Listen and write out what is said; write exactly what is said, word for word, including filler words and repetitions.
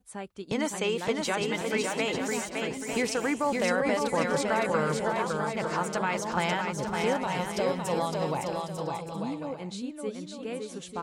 In a safe and judgment-free space, your Cerebral therapist will prescribe a customized plan with clear milestones along the way.